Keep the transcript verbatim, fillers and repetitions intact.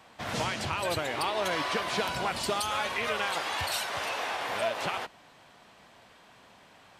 Finds Holiday. Holiday jump shot left side, in and out. Uh, top.